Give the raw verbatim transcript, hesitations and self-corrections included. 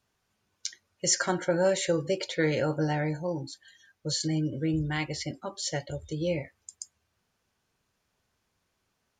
His controversial victory over Larry Holmes was named Ring Magazine Upset of the Year.